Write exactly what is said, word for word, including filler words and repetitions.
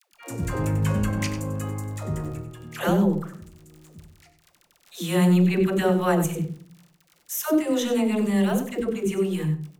Пролог. Я не преподаватель. Сотый уже, наверное, раз предупредил я.